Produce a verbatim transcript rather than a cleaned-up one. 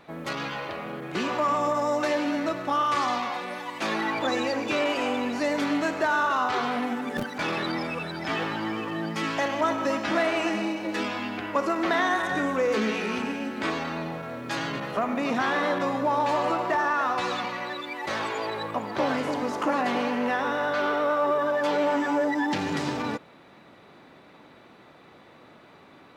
People in the park playing games in the dark, and what they played was a masquerade. From behind the wall of doubt, a voice was crying out.